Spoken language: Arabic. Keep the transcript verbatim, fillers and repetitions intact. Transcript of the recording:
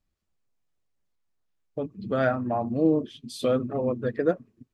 خد بقى يا عم عمور السؤال الأول ده كده.